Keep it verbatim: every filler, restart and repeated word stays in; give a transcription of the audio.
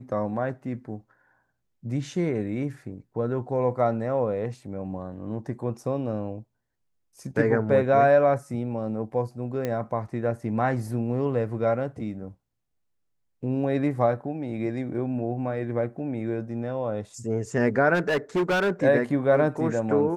tal, mas tipo, de xerife, quando eu colocar Neo Oeste, meu mano, não tem condição não. Se tipo, eu Pega muito, pegar né? ela assim, mano, eu posso não ganhar a partida assim, mais um eu levo garantido. Um ele vai comigo, ele, eu morro, mas ele vai comigo, eu de Neo Oeste. Sim, sim, é, garan... é kill garantido. É É que o quem garantida, mano. encostou,